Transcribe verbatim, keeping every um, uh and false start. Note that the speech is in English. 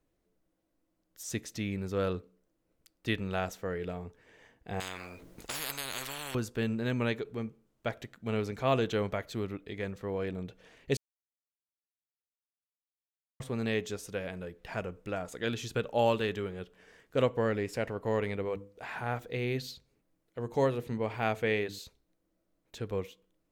sixteen as well. Didn't last very long. Um, and then I've always been, and then when I got, went back to, when I was in college, I went back to it again for a while, and it's the first one in age yesterday, and I had a blast. Like, I literally spent all day doing it. Got up early, started recording at about half eight. I recorded it from about half eight to about